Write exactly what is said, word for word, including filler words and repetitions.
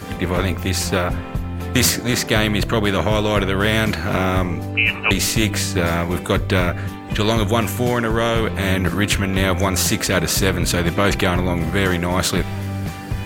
I think this uh, this this game is probably the highlight of the round. Um, six, uh, we've got uh, Geelong have won four in a row, and Richmond now have won six out of seven. So they're both going along very nicely.